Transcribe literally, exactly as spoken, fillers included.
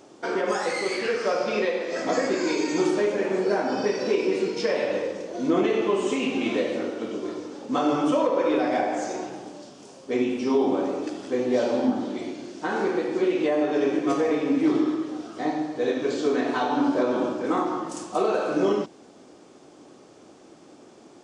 Ma è costretto a dire, ma vedi che non stai frequentando, perché? Che succede? Non è possibile tutto questo, ma non solo per i ragazzi, per i giovani, per gli adulti, anche per quelli che hanno delle primavere in più, eh? delle persone adulte adulte, no? Allora non